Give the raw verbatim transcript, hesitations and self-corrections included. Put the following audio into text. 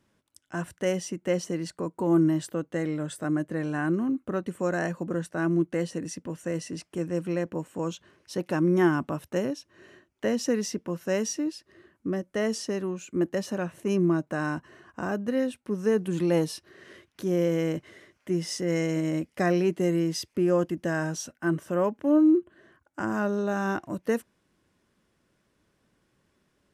Αυτές οι τέσσερις κοκόνες στο τέλος θα με τρελάνουν. Πρώτη φορά έχω μπροστά μου τέσσερις υποθέσεις και δεν βλέπω φως σε καμιά από αυτές. Τέσσερις υποθέσεις με, τέσσερους, με τέσσερα θύματα άντρες που δεν τους λες και της ε, καλύτερης ποιότητας ανθρώπων, αλλά ο Τεφ